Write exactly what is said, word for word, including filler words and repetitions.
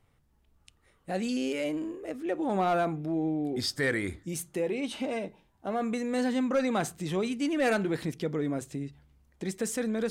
Δηλαδή ε, βλέπω ομάδα που υστερεί. Υστερεί και άμα μπεις μέσα και προετοιμαστείς, όχι την ημέρα του παιχνίδι και προετοιμαστείς. Τρεις-τέσσερις μέρες